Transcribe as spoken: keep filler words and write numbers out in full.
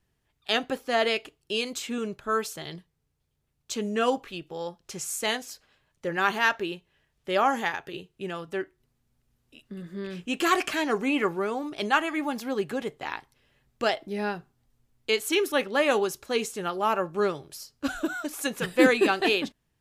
empathetic, in-tune person to know people, to sense they're not happy, they are happy. You know, they're, mm-hmm. you got to kind of read a room, and not everyone's really good at that. But yeah, it seems like Leo was placed in a lot of rooms since a very young age.